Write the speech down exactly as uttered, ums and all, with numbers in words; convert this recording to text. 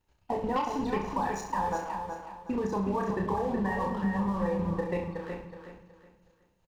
At Nelson's request, however, he was awarded the gold medal commemorating the victory.